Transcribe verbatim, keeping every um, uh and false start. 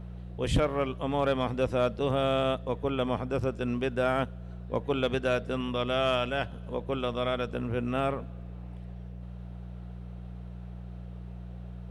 وشر الأمور محدثاتها وكل محدثة بدعة وكل بدعة ضلالة وكل ضلالة في النار.